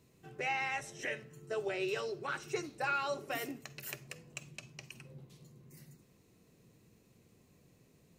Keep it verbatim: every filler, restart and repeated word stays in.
Bass, shrimp, the whale, washing dolphin.